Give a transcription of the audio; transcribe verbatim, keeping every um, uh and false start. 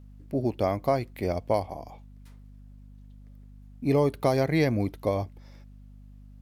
puhutaan kaikkea pahaa. Iloitkaa ja riemuitkaa,